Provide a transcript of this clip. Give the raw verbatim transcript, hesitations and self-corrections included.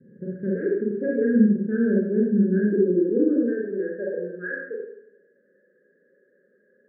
Повторяюсь, еще я написала ответ на многие любимые, многие, особенно мальчик.